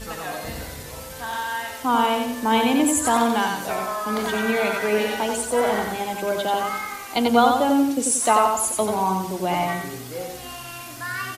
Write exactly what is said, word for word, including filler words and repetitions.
Hi, my name is Stella Masser. I'm a junior at Grady High School in Atlanta, Georgia, and welcome to Stops Along the Way.